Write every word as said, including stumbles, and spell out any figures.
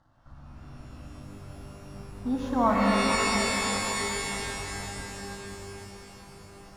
Еще одну.